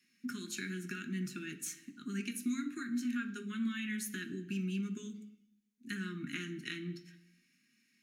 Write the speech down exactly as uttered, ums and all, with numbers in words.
culture has gotten into it. Like, it's more important to have the one-liners that will be memeable um, and and